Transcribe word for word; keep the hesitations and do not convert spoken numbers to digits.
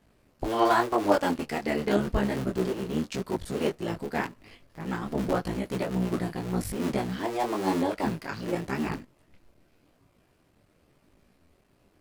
Pengolahan pembuatan tikat dari daun pandan berduri ini cukup sulit dilakukan karena pembuatannya tidak menggunakan mesin dan hanya mengandalkan keahlian tangan.